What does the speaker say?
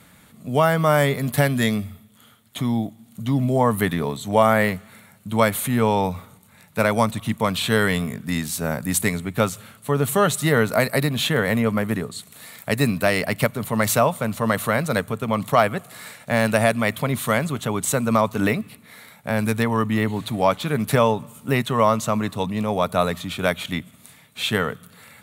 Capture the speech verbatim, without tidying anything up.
Why am I intending to do more videos? Why do I feel that I want to keep on sharing these, uh, these things? Because for the first years, I, I didn't share any of my videos. I didn't. I, I kept them for myself and for my friends, and I put them on private. And I had my twenty friends, which I would send them out the link, and that they would be able to watch it until later on somebody told me, you know what, Alex, you should actually share it.